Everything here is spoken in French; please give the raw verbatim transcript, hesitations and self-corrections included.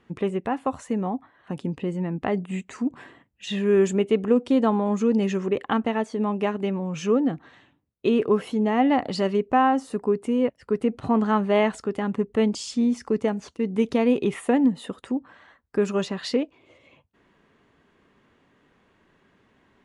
me plaisait pas forcément, enfin qui me plaisait même pas du tout. Je, je m'étais bloquée dans mon jaune et je voulais impérativement garder mon jaune. Et au final, j'avais pas ce côté, ce côté prendre un verre, ce côté un peu punchy, ce côté un petit peu décalé et fun surtout que je recherchais.